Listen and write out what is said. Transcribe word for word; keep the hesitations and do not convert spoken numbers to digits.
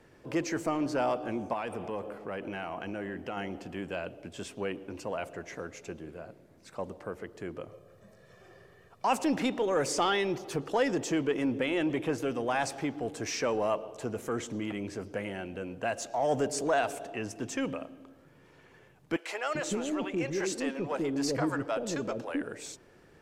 Get your phones out and buy the book right now. I know you're dying to do that, but just wait until after church to do that. It's called The Perfect Tuba. Often people are assigned to play the tuba in band because they're the last people to show up to the first meetings of band, and that's all that's left is the tuba. But Quinones was really interested in what he discovered about tuba players.